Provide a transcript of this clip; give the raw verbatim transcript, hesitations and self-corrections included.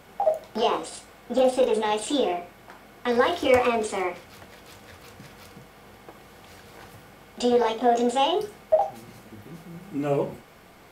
Yes. Yes, it is nice here. I like your answer. Do you like Potensee? No.